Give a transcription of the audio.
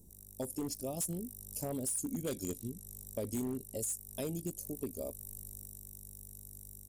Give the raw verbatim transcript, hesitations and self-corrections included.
Auf den Straßen kam es zu Übergriffen, bei denen es einige Tote gab.